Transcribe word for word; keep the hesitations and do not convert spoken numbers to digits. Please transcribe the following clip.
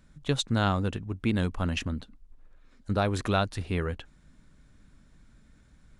just now that it would be no punishment, and I was glad to hear it.